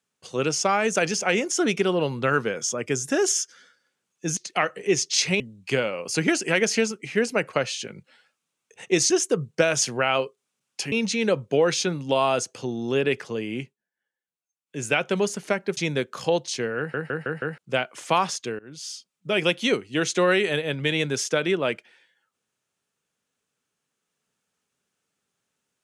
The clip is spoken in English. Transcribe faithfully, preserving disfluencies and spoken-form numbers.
politicized, I just I instantly get a little nervous. Like, is this is are is change go? So here's I guess here's here's my question: is this the best route to changing abortion laws politically? Is that the most effective changing the culture that fosters like like you, your story, and, and many in this study, like?